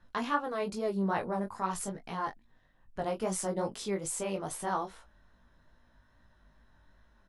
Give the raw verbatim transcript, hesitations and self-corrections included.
I have an idea you might run across him at, but I guess I don't care to say myself.